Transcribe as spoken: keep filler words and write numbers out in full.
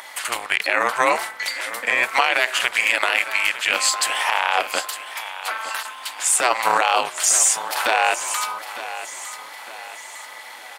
through the aerodrome. It might actually be an idea just to have some routes that